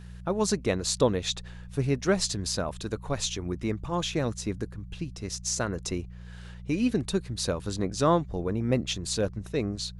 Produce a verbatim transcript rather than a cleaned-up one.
I was again astonished, for he addressed himself to the question with the impartiality of the completest sanity. He even took himself as an example when he mentioned certain things.